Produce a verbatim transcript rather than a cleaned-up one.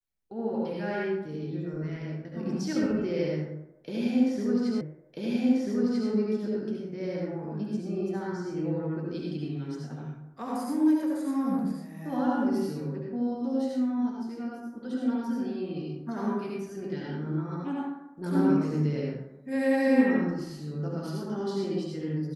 を描いているので、なんかいちを見て、えー、すごい衝えー、すごい衝撃を受けて、もういち、に、さん、し、ご、ろくって一気に見ました。あ、そんなにたくさんあるんですそう、あるんね。ですよ。で、今年のはちがつ、今年の夏に完はい。結みたいななな、あ、ななわ完結。出て、へそうなんでえ。すよ。だからすごい楽しみにしてるんです。